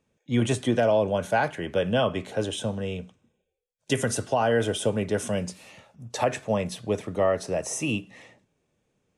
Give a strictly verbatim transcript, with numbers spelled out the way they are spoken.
you would just do that all in one factory. But no, because there's so many different suppliers or so many different touch points with regards to that seat,